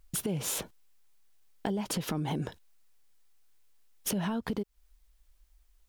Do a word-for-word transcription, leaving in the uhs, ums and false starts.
What's this? A letter from him. So how could it